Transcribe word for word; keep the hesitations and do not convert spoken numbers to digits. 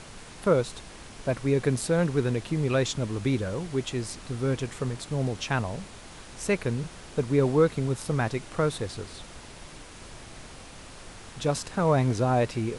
First, that we are concerned with an accumulation of libido, which is diverted from its normal channel. Second, that we are working with somatic processes. Just how anxiety